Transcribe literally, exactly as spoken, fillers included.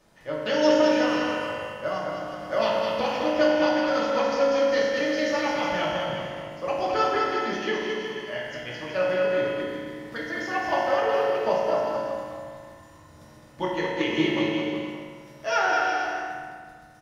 Eu tenho um feijão. Eu, eu toco no teu papo e transformo seus intestinos em sarapatel. Sarapatel é bem de intestino. É, você pensou que era bem comigo. Pensei que sarapatel era uma resposta. Por quê? Porque rima.